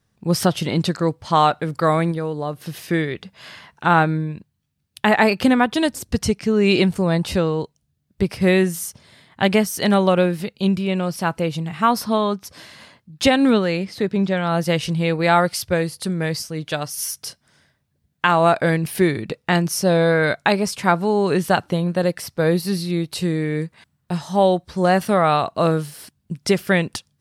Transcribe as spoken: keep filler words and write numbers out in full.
was such an integral part of growing your love for food. Um, I, I can imagine it's particularly influential because I guess in a lot of Indian or South Asian households, generally, sweeping generalization here, we are exposed to mostly just our own food. And so I guess travel is that thing that exposes you to a whole plethora of different